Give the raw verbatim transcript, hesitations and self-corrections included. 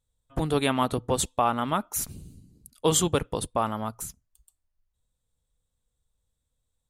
appunto chiamato post-Panamax o super post-Panamax.